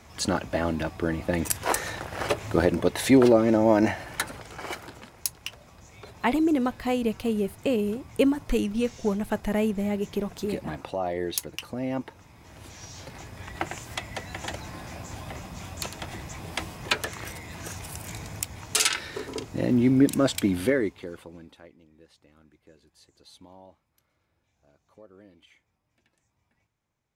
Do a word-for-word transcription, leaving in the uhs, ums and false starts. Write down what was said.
it's not bound up or anything. Go ahead and put the fuel line on. Arĩmi nĩ makaire K F A ĩmateithie kuona bataraitha ya gĩkĩro kĩega. Get my pliers for the clamp. And you must be very careful when tightening this down because it's, it's a small uh, quarter inch.